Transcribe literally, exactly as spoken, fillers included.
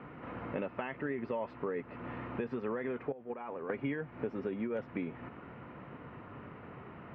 and a factory exhaust brake. This is a regular twelve volt outlet right here. This is a U S B.